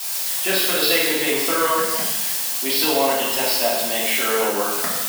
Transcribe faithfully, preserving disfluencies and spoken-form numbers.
Just for the sake of being thorough, we still wanted to test that to make sure it'll work.